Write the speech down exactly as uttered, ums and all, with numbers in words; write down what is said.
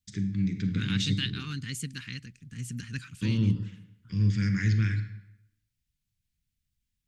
تبني تبدا عشان انت اه انت عايز تبدا حياتك انت عايز تبدا حياتك حرفيا يعني. اه اه فاهم، عايز بقى